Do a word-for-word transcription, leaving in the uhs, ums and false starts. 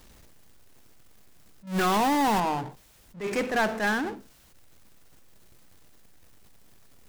No. ¿De qué trata?